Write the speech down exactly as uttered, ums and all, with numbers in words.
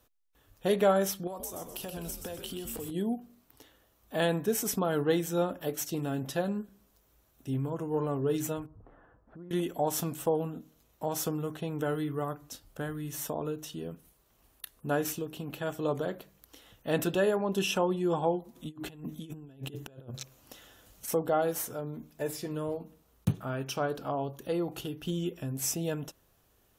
Hey guys, what's up? Kevin is back here for you. And this is my Razr X T nine ten, the Motorola Razr. Really awesome phone, awesome looking, very rugged, very solid here. Nice looking Kevlar back. And today I want to show you how you can even make it better. So guys, um, as you know, I tried out A O K P and C M